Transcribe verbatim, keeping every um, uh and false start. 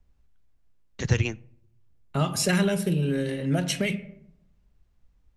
كاترين. اه، سهله في الماتش ميك.